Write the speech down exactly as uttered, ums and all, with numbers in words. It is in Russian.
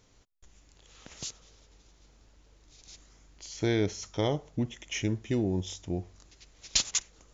цска путь к чемпионству